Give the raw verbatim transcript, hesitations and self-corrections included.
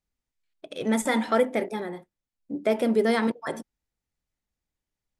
مثلا حوار الترجمة ده، ده كان بيضيع مني وقت.